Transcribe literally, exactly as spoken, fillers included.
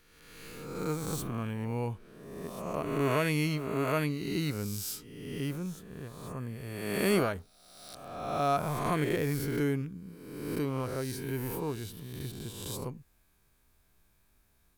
Not anymore. We're running even. We're running evens. Evens? Yeah, running. Anyway, uh, I'm getting into doing, doing like I used to do before. Just, just, just stop.